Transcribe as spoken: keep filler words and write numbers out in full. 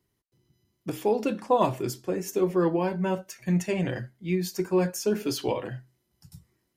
The folded cloth is placed over a wide-mouthed container used to collect surface water.